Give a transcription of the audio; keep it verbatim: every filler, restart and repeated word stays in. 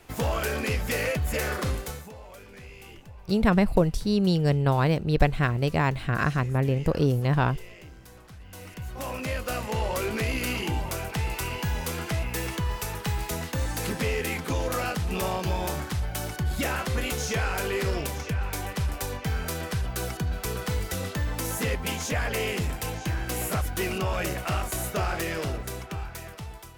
ยิ่งทำให้คนที่มีเงินน้อยเนี่ยมีปัญหาในการหาอาหารมาเลี้ยงตัวเองนะคะ